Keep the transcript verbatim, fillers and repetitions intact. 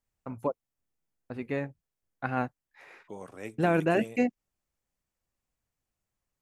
tan fuerte. Así que, ajá. La Correcto, es verdad es que que